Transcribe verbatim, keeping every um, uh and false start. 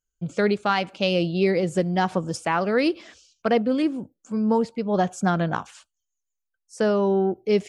thirty-five K a year is enough of a salary. But I believe for most people, that's not enough. So if